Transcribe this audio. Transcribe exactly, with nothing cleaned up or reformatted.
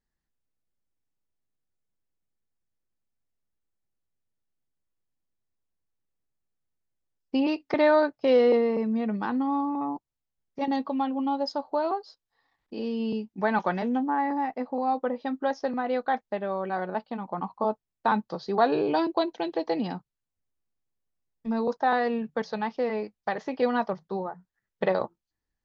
Sí, creo que mi hermano tiene como algunos de esos juegos y bueno, con él nomás he, he jugado, por ejemplo, es el Mario Kart, pero la verdad es que no conozco tantos. Igual los encuentro entretenidos. Me gusta el personaje, parece que es una tortuga, creo.